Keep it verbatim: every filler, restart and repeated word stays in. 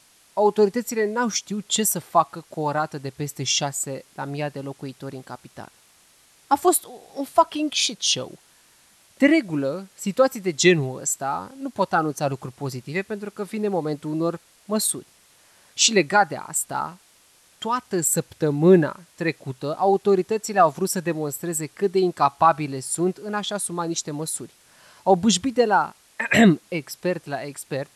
autoritățile n-au știut ce să facă cu o rată de peste șase la mii de locuitori în capitală. A fost un fucking shit show. De regulă, situații de genul ăsta nu pot anunța lucruri pozitive pentru că vine momentul unor măsuri. Și legat de asta, toată săptămâna trecută, autoritățile au vrut să demonstreze cât de incapabile sunt în a-și asuma niște măsuri. Au bâșbit de la expert la expert